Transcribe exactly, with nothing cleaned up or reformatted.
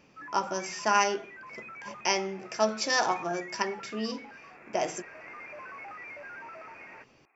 of a site and culture of a country that's